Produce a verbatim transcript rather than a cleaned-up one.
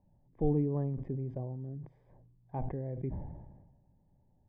fully linked to these elements after I've